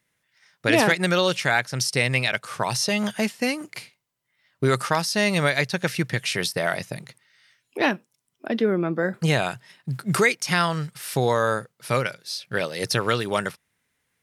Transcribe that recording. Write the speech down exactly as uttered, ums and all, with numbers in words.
But yeah. It's right in the middle of the tracks. I'm standing at a crossing, I think. We were crossing, and I took a few pictures there, I think. Yeah, I do remember. Yeah. G- great town for photos, really. It's a really wonderful